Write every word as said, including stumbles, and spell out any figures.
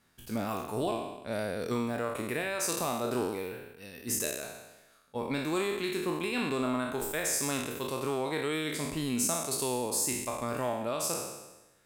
med alkohol. Uh, unga röker gräs och tar andra droger uh, istället. Och, men då är det ju ett litet problem då när man är på fest och man inte får ta droger. Då är det liksom pinsamt att stå och sippa på en Ramlösa.